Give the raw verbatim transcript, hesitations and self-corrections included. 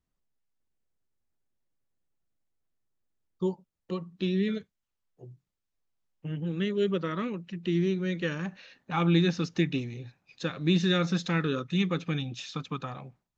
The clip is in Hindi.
तो तो टीवी में, हम्म, हम्म, नहीं वही बता रहा हूँ कि टीवी में क्या है। आप लीजिए सस्ती टीवी, बीस हजार से स्टार्ट हो जाती है, पचपन इंच, सच बता रहा हूँ।